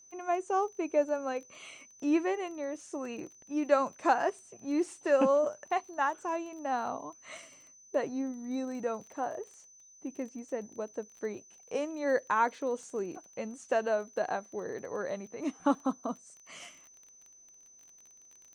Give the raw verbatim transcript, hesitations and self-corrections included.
to myself because I'm like, even in your sleep, you don't cuss. You still, and that's how you know that you really don't cuss. Because you said, what the freak, in your actual sleep instead of the F word or anything else.